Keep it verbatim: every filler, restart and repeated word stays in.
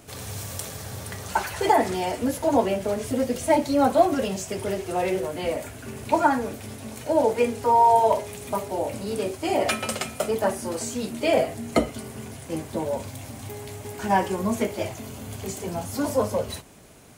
あ、普段ね息子のお弁当にするとき最近は丼にしてくれって言われるので、ご飯をお弁当箱に入れてレタスを敷いて、えっと唐揚げをのせてしてます。そうそうそう。